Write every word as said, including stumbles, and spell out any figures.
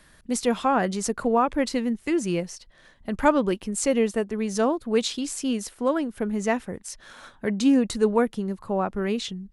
Mister Hodge is a cooperative enthusiast and probably considers that the result which he sees flowing from his efforts are due to the working of cooperation.